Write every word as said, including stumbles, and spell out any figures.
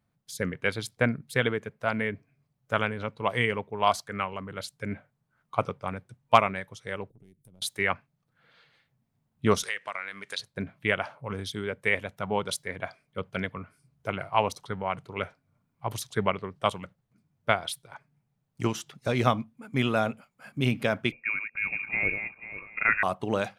se, miten se sitten selvitetään, niin tällä niin sanotulla E-lukulaskennalla, millä sitten katsotaan, että paraneeko se E-luku riittävästi ja jos ei parane, mitä sitten vielä olisi syytä tehdä tai voitaisiin tehdä, jotta niin kuin tälle avustuksen vaaditulle, avustuksen vaaditulle tasolle päästään. Just, ja ihan millään, mihinkään pikkuaa tulee